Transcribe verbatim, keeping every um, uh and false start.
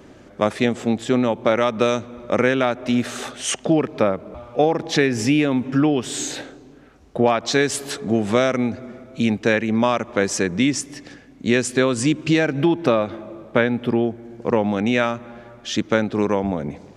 va fi în funcțiune o perioadă relativ scurtă. Orice zi în plus cu acest guvern interimar P S D-ist este o zi pierdută pentru România și pentru români.